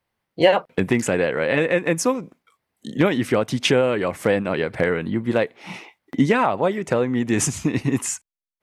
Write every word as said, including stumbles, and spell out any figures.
Yep. And things like that, right? And, and and so, you know, if you're a teacher, your friend, or your parent, you'll be like, yeah, why are you telling me this? It's